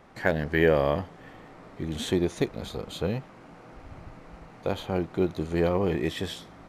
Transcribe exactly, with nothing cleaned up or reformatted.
Canon V R, you can see the thickness of that, see? That's how good the V R is. It's just